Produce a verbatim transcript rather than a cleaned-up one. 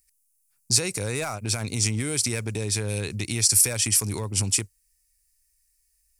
Zeker, ja. Er zijn ingenieurs die hebben deze, de eerste versies van die Orcus on Chip